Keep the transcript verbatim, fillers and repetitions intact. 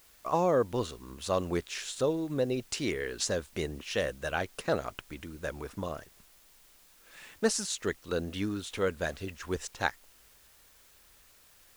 Our bosoms, on which so many tears have been shed that I cannot bedew them with mine." Missus Strickland used her advantage with tact.